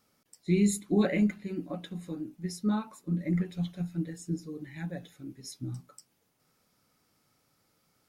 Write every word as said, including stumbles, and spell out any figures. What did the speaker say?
Sie ist Urenkelin Otto von Bismarcks und Enkeltochter von dessen Sohn Herbert von Bismarck.